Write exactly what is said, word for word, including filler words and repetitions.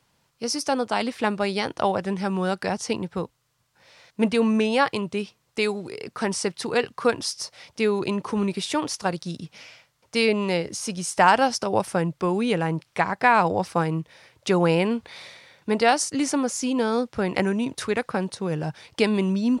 Jeg synes, der er noget dejligt flamboyant over den her måde at gøre tingene på. Men det er jo mere end det. Det er jo konceptuel kunst. Det er jo en kommunikationsstrategi. Det er en uh, Ziggy Stardust over for en Bowie, eller en Gaga over for en Joanne. Men det er også ligesom at sige noget på en anonym Twitter-konto, eller gennem en meme